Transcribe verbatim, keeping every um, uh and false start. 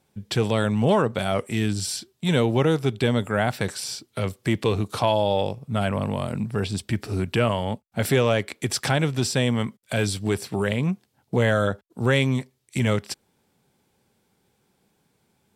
to learn more about is, you know, what are the demographics of people who call nine one one versus people who don't? I feel like it's kind of the same as with Ring, where Ring, you know,